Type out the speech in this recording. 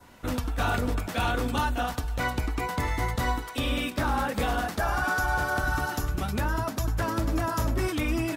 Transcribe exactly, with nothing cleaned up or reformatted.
Karu-karumada, ikargada, mga butang na bilin.